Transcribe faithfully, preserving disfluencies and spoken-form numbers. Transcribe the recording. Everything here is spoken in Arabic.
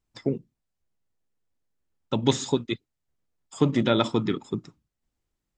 مطحون. طب بص، خد دي. خد دي، لا لا، خد دي بقى، خد دي.